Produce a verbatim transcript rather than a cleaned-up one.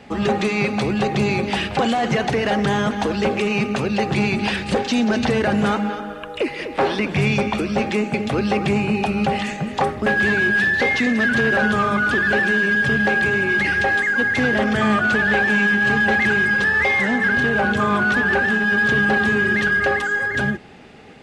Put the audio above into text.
भूल गई भूल गई भला जा तेरा नाम भूल गई भूल गई सच्ची मैं तेरा नाम भूल गई भूल गई भूल गई भूल गई सच्ची मैं तेरा नाम भूल गई भूल गई तेरा नाम भूल गई भूल गई तेरा नाम भूल गई भूल गई।